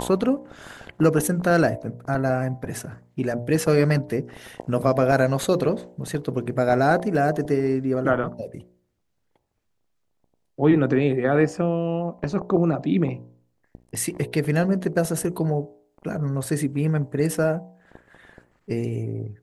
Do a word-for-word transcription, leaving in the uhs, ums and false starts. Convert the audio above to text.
nosotros, lo presenta a la, a la empresa. Y la empresa obviamente nos va a pagar a nosotros, ¿no es cierto? Porque paga la A T y la A T te lleva la Claro. plata a ti. Oye, no tenía idea de eso. Eso es como una pyme. Sí, es que finalmente pasa a ser como, claro, no sé si pyme, empresa, eh,